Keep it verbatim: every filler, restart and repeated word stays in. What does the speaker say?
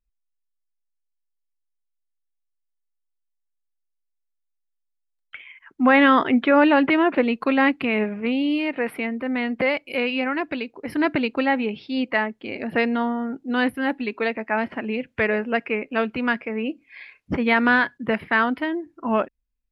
Bueno, yo la última película que vi recientemente, eh, y era una película, es una película viejita, que, o sea, no, no es una película que acaba de salir, pero es la que, la última que vi. Se llama The Fountain o